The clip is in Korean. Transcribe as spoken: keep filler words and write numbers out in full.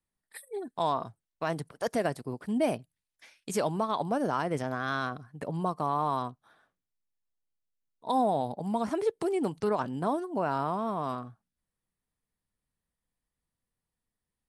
어, 완전 뿌듯해가지고. 근데 이제 엄마가, 엄마도 나와야 되잖아. 근데 엄마가, 어, 엄마가 삼십 분이 넘도록 안 나오는 거야.